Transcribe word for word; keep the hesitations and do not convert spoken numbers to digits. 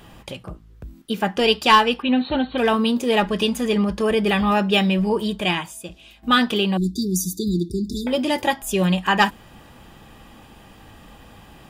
I fattori chiave qui non sono solo l'aumento della potenza del motore della nuova B M W i tre S, ma anche l'innovativo sistema di controllo e della trazione adatto